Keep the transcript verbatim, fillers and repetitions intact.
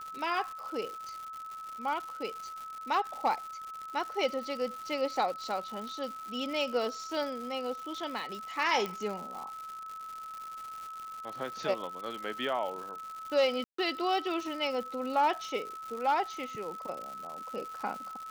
Marquette，Marquette，Marquette，Marquette 这个这个小小城市离那个圣那个苏圣玛丽太近了。啊，太近了嘛，那就没必要了，是吗？对，你最多就是那个 Dulace，Dulace 是有可能的，我可以看看。